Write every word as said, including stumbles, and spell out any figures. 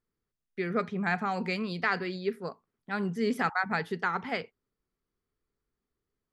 比如说品牌方，我给你一大堆衣服，然后你自己想办法去搭配。